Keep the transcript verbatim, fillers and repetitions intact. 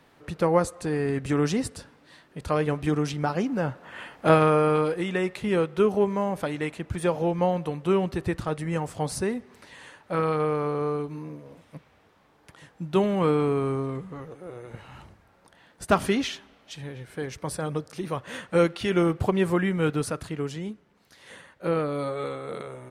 Peter Wast est biologiste, il travaille en biologie marine, euh, et il a écrit deux romans, enfin il a écrit plusieurs romans, dont deux ont été traduits en français, euh, dont euh, euh, Starfish, j'ai fait, je pensais à un autre livre, euh, qui est le premier volume de sa trilogie. Euh,